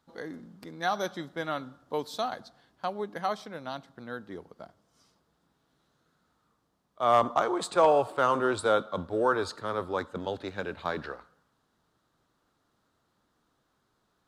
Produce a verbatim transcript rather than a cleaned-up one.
Now that you've been on both sides, how would how should an entrepreneur deal with that? Um, I always tell founders that a board is kind of like the multi-headed hydra.